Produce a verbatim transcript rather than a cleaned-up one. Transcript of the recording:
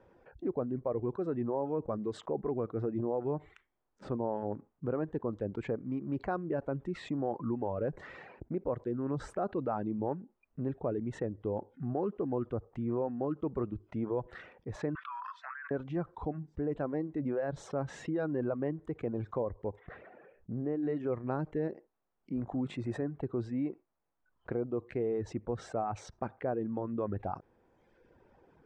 Io quando imparo qualcosa di nuovo, quando scopro qualcosa di nuovo, sono veramente contento, cioè mi, mi cambia tantissimo l'umore, mi porta in uno stato d'animo nel quale mi sento molto molto attivo, molto produttivo e sento un'energia completamente diversa sia nella mente che nel corpo. Nelle giornate in cui ci si sente così, credo che si possa spaccare il mondo a metà.